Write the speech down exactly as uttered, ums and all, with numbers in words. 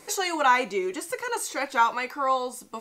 I'll show you what I do just to kind of stretch out my curls before